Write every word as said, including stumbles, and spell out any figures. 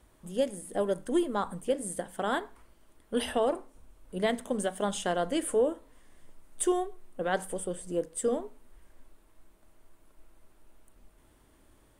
ديال اولا الضويمه ديال الزعفران الحر. الا عندكم زعفران الشاره ضيفوه. ثوم ربعه الفصوص ديال الثوم،